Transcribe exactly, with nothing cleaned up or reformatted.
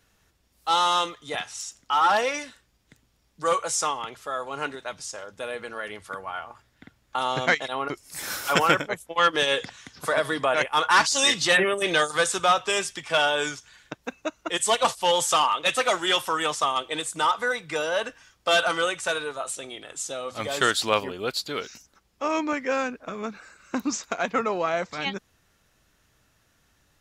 Um, yes. I wrote a song for our one hundredth episode that I've been writing for a while. Um, and I want to, I want to perform it for everybody. I'm actually genuinely nervous about this because it's like a full song. It's like a real for real song, and it's not very good, but I'm really excited about singing it. So if you I'm guys, sure it's lovely. Let's do it. Oh my God. I'm, I'm sorry. I don't know why I find this.